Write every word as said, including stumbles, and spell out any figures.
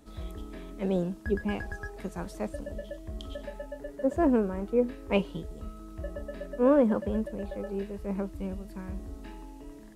I mean, you passed, because I was testing you. This doesn't remind you, I hate you. I'm only helping to make sure Jesus has a terrible time.